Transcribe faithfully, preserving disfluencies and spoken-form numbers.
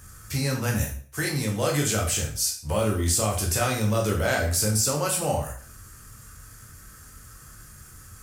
P and Linen, premium luggage options, buttery soft Italian leather bags, and so much more.